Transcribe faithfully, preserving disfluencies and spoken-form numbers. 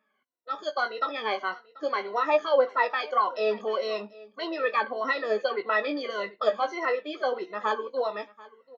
แล้วคือตอนนี้ต้องยังไงคะคือหมายถึงว่าให้เข้าเว็บไซต์ไปกรอกเองโทรเองไม่มีบริการโทรให้เลย Service Line ไม่มีเลยเปิด Hospitality Service นะคะรู้ตัวไหม